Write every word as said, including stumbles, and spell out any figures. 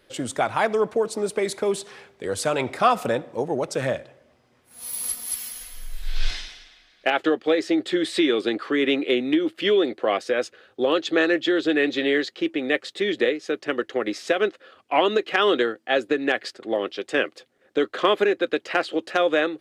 Scott Heidler reports on the Space Coast. They are sounding confident over what's ahead. After replacing two seals and creating a new fueling process, launch managers and engineers keeping next Tuesday, September twenty-seventh, on the calendar as the next launch attempt. They're confident that the test will tell them